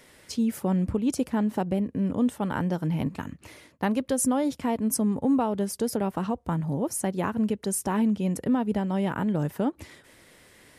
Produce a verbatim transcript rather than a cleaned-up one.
von Politikern, Verbänden und von anderen Händlern. Dann gibt es Neuigkeiten zum Umbau des Düsseldorfer Hauptbahnhofs. Seit Jahren gibt es dahingehend immer wieder neue Anläufe.